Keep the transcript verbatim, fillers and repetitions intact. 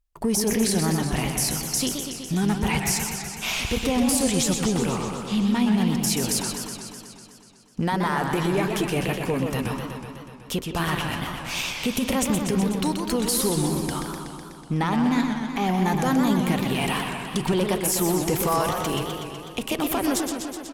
Quel sorriso non ha prezzo, sì, non ha prezzo, perché è un sorriso puro e mai malizioso. Nana ha degli occhi che raccontano, che parlano, che ti trasmettono tutto il suo mondo. Nanna è una donna in carriera, di quelle cazzute, forti, e che non fanno